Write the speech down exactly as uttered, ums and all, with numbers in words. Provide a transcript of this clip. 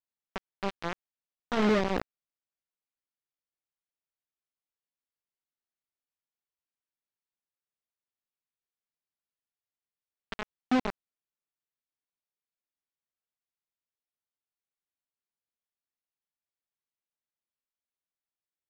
เรียน